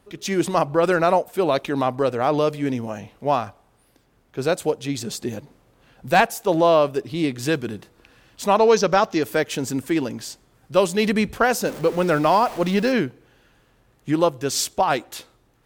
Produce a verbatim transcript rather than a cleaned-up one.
look at you as my brother and I don't feel like you're my brother. I love you anyway. Why? Because that's what Jesus did. That's the love that he exhibited. It's not always about the affections and feelings. Those need to be present, but when they're not, what do you do? You love despite